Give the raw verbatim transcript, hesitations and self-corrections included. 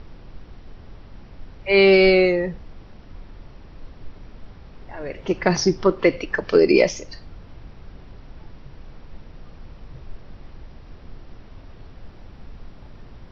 Eh, a ver, ¿qué caso hipotético podría ser?